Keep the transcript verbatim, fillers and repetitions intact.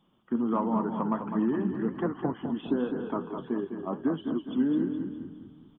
que nous avons récemment créé, lequel fonds fiduciaire est adossé à deux structures